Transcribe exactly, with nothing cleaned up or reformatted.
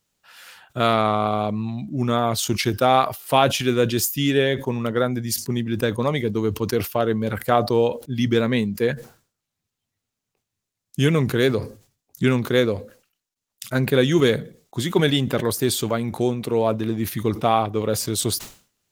Uh, una società facile da gestire con una grande disponibilità economica dove poter fare mercato liberamente? Io non credo, io non credo. Anche la Juve, così come l'Inter lo stesso, va incontro a delle difficoltà, dovrà essere sostenuto